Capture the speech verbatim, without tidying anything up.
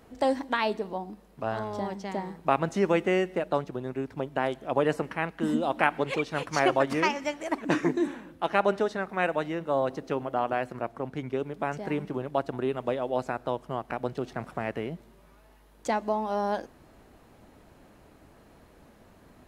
từ đai cho vòng bà bà mình chia với thế tẹt tông cho mình được mình đai ở đây sầm khăn cứ ở cặp bồn châu nam Khmer là bao nhiêu ở cặp bồn châu nam Khmer là bao nhiêuก็จะโจมมาดอได้สำหรับกรมพิงเยอะไม่บ้านเตรียมจะเป็นบอลจำเรียนเอาไปเอาบอลซาโต้ขนมกับบนโจชนามขมายเต๋จ่าบองเออ